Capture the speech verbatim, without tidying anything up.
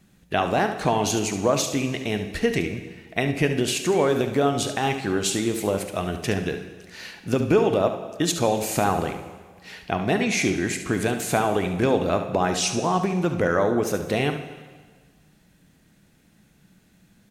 Now that causes rusting and pitting and can destroy the gun's accuracy if left unattended. The buildup is called fouling. Now many shooters prevent fouling buildup by swabbing the barrel with a damp